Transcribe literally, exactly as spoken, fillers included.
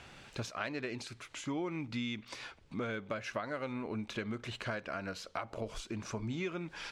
dass eine der Institutionen, die äh, bei Schwangeren und der Möglichkeit eines Abbruchs informieren,